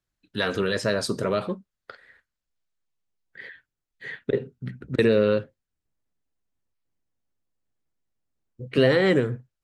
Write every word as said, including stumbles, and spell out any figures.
la naturaleza haga su trabajo. Pe- Pero, claro.